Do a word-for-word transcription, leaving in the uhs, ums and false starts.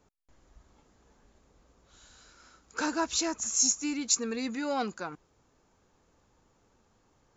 как общаться с истеричным ребенком